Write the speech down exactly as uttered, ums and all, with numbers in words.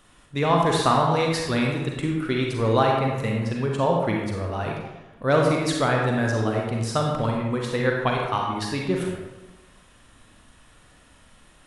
The author solemnly explained that the two creeds were alike in things in which all creeds are alike, or else he described them as alike in some point in which they are quite obviously different.